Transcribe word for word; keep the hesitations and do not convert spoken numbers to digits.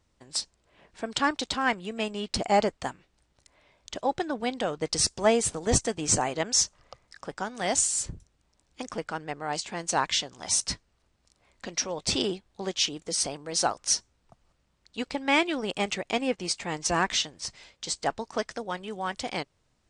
From time to time, you may need to edit them. To open the window that displays the list of these items, click on Lists and click on Memorize Transaction List. Control T will achieve the same results. You can manually enter any of these transactions. Just double-click the one you want to enter